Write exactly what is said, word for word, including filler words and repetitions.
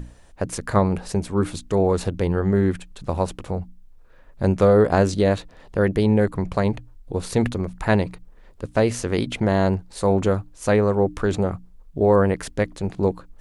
had succumbed since Rufus Dawes had been removed to the hospital, and though as yet there had been no complaint or symptom of panic, the face of each man, soldier, sailor or prisoner wore an expectant look